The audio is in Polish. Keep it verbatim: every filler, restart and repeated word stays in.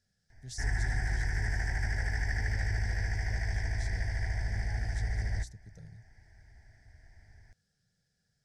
Wiesz co, chciałem też żeby zadać to pytanie.